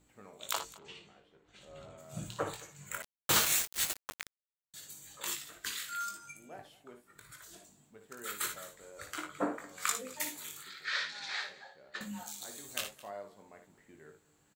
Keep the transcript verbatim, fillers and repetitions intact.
turn away. Let's organize it. Uh, less with materials about the. Uh, I do have files on my computer